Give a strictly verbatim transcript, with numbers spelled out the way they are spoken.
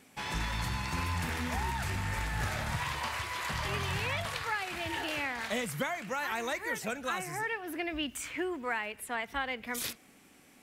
It's very bright. I, I like heard, your sunglasses. I heard it was going to be too bright, so I thought I'd come...